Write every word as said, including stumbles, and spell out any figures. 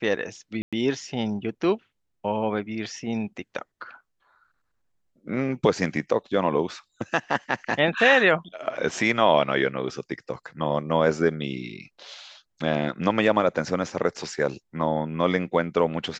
prefieres? ¿Vivir sin YouTube o vivir sin TikTok? Mm, pues sin TikTok yo no lo uso. ¿En serio? Uh, sí, no, no, yo no uso TikTok. No, no es de mi... Eh, no me llama la atención esa red social. No, no le encuentro mucho